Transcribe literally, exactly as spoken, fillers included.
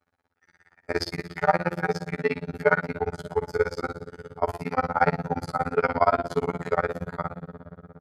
Es gibt keine festgelegten Fertigungsprozesse, auf die man ein ums andere Mal zurückgreifen kann.